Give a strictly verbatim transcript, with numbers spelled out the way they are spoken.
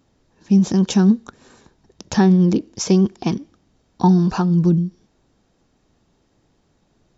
Vincent Cheng, Tan Lip Seng and Ong Pang Boon.